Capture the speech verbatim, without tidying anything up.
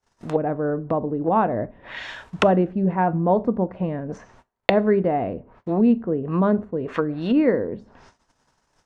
whatever bubbly water. But if you have multiple cans every day, weekly, monthly, for years,